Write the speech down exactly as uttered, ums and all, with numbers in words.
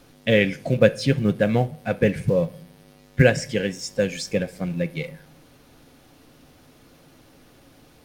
Elles combattirent notamment à Belfort, place qui résista jusqu'à la fin de la guerre.